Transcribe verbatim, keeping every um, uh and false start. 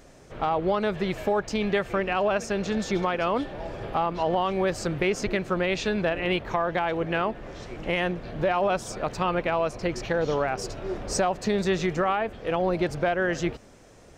uh, one of the fourteen different L S engines you might own, um, along with some basic information that any car guy would know. And the L S, Atomic L S, takes care of the rest. Self-tunes as you drive. It only gets better as you